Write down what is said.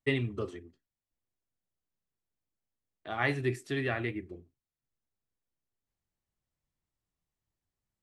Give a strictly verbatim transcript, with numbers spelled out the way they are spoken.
تاني من الدادجنج. عايزه ديكستريتي عاليه جدا.